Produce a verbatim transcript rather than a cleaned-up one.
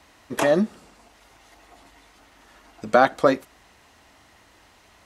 pin, the back plate